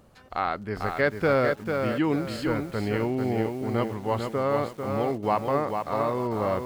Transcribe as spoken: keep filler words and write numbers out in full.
Uh, des d'aquest uh, dilluns, dilluns teniu, teniu una proposta molt guapa al